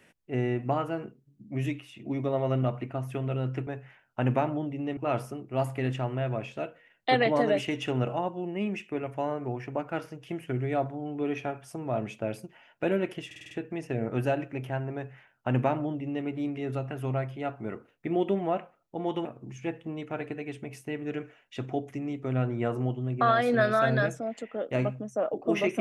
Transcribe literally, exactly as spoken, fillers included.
Ee, bazen müzik uygulamalarının aplikasyonlarına tıkla, hani ben bunu dinlemeklersin, rastgele çalmaya başlar ve Evet, kulağında bir şey evet. çalınır. Aa, bu neymiş böyle falan, bir hoşa bakarsın, kim söylüyor ya, bunun böyle şarkısı mı varmış dersin. Ben öyle keşfetmeyi seviyorum. Özellikle kendimi, hani ben bunu dinlemeliyim diye zaten zoraki yapmıyorum. Bir modum var. O modum, rap dinleyip harekete geçmek isteyebilirim. İşte pop dinleyip böyle hani yaz moduna girersin Aynen, aynen, vesaire. sana çok bak Ya mesela o okulda